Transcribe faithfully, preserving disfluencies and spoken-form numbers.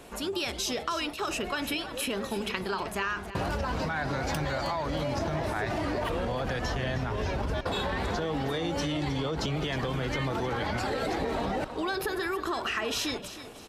景点是奥运跳水冠军全红婵的老家。麦河村的奥运村牌，我的天哪！这五 A 级旅游景点都没这么多人了。无论村子入口还是